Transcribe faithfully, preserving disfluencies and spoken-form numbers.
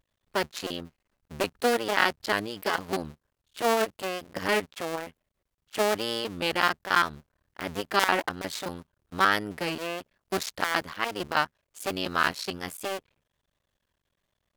पश्चिम Victoria चानीगा हूँ, चोर के घर चोर, ꯆꯣꯔꯤ ꯃꯦꯔꯥ ꯀꯥꯝ, ꯑꯙꯤꯀꯥꯔ ꯑꯃꯁꯨꯡ ꯃꯥꯟ ꯒꯌꯦ ꯎꯁꯇꯥꯗ ꯍꯥꯏꯔꯤꯕ ꯁꯤꯅꯦꯃꯥꯁꯤꯡ ꯑꯁꯤ